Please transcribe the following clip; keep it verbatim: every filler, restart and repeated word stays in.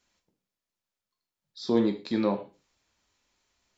соник кино